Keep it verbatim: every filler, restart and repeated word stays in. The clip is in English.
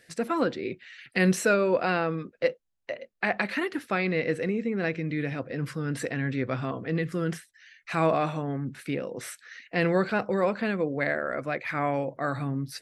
stuffology. And so um, it, I, I kind of define it as anything that I can do to help influence the energy of a home and influence how a home feels. And we're we're all kind of aware of like how our homes